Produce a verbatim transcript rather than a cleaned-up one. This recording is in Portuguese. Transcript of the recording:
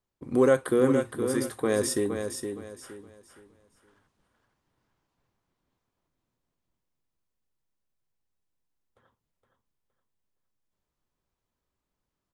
Murakami, não sei se tu conhece ele.